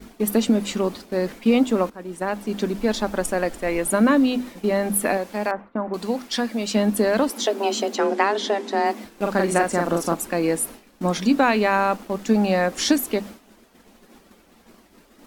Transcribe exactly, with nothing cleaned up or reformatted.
Jesteśmy wśród tych pięciu lokalizacji, czyli pierwsza preselekcja jest za nami, więc teraz w ciągu dwóch, trzech miesięcy rozstrzygnie się ciąg dalszy, czy lokalizacja wrocławska jest możliwa. Ja poczynię wszystkie